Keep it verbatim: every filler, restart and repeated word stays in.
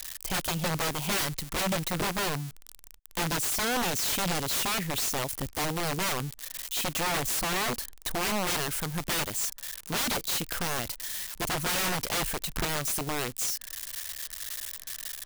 taking him by the hand to bring him to her room. And as soon as she had assured herself that they were alone, she drew a soiled, torn letter from her bodice. "Read it," she cried, with a violent effort to pronounce the words.